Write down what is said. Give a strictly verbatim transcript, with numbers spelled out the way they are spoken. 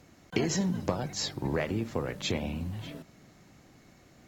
Isn't Butts ready for a change?